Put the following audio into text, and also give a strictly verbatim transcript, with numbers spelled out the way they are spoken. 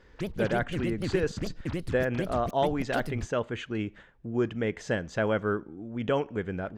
that actually exists, then uh, always acting selfishly would make sense. However, we don't live in that